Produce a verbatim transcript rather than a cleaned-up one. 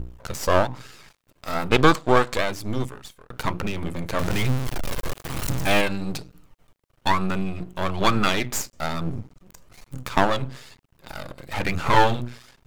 Casal. Uh, they both work as movers for a company, a moving company. And on the on one night, um, Colin, uh, heading home,